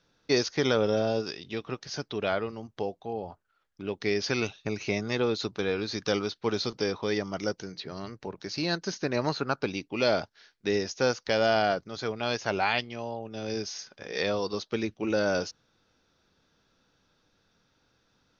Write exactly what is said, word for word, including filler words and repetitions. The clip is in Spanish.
Es que la verdad, yo creo que saturaron un poco lo que es el, el género de superhéroes y tal vez por eso te dejó de llamar la atención, porque sí, antes teníamos una película de estas cada, no sé, una vez al año, una vez eh, o dos películas